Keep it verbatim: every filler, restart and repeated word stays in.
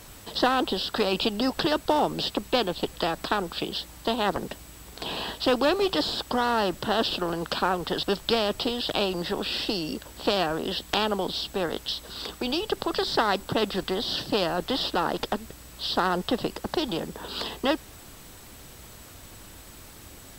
Scientists created nuclear bombs to benefit their countries. They haven't. So when we describe personal encounters with deities, angels, she, fairies, animal spirits, we need to put aside prejudice, fear, dislike, and scientific opinion. No